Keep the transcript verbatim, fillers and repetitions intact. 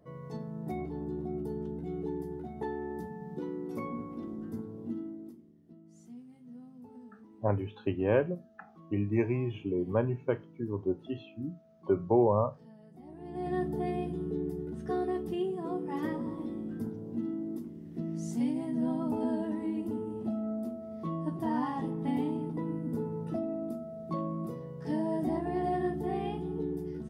Industriel, il dirige les manufactures de tissus de Bohain.